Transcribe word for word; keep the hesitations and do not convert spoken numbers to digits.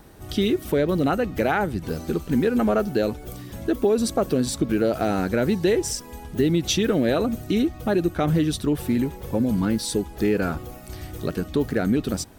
que foi abandonada grávida pelo primeiro namorado dela. Depois, os patrões descobriram a gravidez, demitiram ela e Maria do Carmo registrou o filho como mãe solteira. Ela tentou criar Milton nas